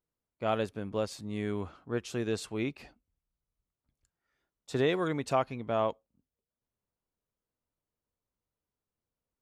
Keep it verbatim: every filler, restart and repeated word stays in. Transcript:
God has been blessing you richly this week. Today we're going to be talking about